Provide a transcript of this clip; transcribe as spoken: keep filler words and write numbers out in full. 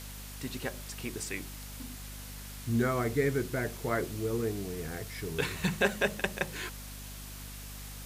Did you get to keep the suit? No, I gave it back quite willingly, actually.